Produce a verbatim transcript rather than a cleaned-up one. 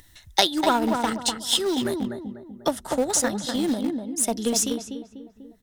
Uh, you are in fact human. Of course I'm human, said Lucy.